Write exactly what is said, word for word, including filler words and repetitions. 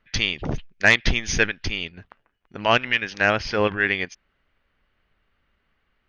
eighteenth, nineteen seventeen. The monument is now celebrating its